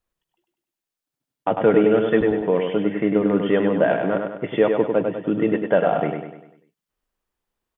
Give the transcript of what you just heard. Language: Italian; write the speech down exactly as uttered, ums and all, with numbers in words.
A Torino segue un corso di filologia moderna e si occupa di studi letterari.